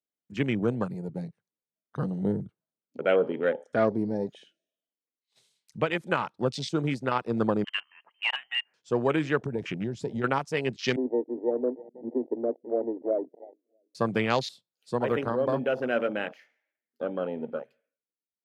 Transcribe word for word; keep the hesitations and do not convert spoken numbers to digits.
Jimmy win Money in the Bank. Colonel Moon. But that would be great. That would be Mage. But if not, let's assume he's not in the Money. So what is your prediction? You're saying you're not saying it's Jimmy versus Roman. You think the next one is like something else? Some I other think combo? Roman doesn't have a match at Money in the Bank.